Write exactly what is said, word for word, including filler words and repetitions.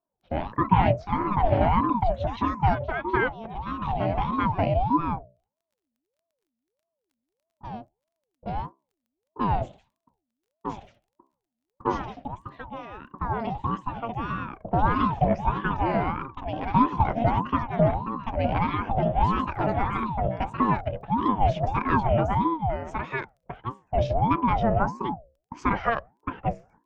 صراحة